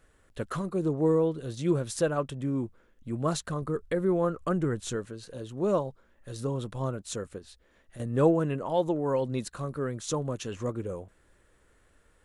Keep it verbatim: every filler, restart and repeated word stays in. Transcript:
To conquer the world as you have set out to do, you must conquer everyone under its surface as well as those upon its surface, and no one in all the world needs conquering so much as Ruggedo.